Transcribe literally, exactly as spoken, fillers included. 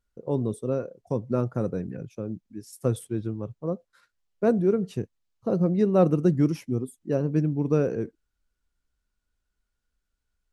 Ondan sonra komple Ankara'dayım yani. Şu an bir staj sürecim var falan. Ben diyorum ki kankam yıllardır da görüşmüyoruz. Yani benim burada e,